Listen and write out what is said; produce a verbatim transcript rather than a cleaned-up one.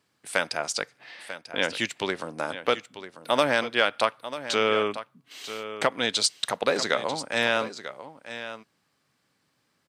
fantastic. Fantastic. Yeah, huge believer in that. Yeah, but huge believer in on the other hand, but yeah, I talked on the other hand, to yeah, I talked to company just a couple days ago, and, days ago, and